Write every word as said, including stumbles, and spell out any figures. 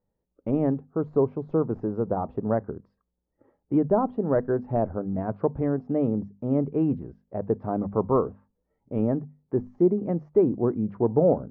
and her social services adoption records. The adoption records had her natural parents' names and ages at the time of her birth, and the city and state where each were born,